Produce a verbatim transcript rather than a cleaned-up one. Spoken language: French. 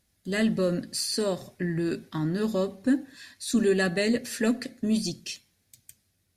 L'album sort le en Europe sous le label Flock Music.